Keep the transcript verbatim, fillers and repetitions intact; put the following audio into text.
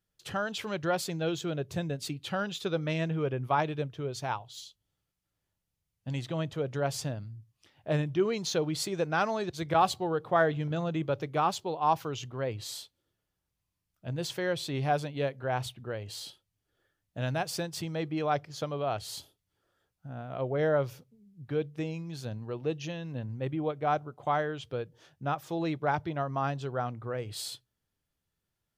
turns from addressing those who are in attendance. He turns to the man who had invited him to his house. And he's going to address him. And in doing so, we see that not only does the gospel require humility, but the gospel offers grace. And this Pharisee hasn't yet grasped grace. And in that sense, he may be like some of us, uh, aware of good things and religion and maybe what God requires, but not fully wrapping our minds around grace.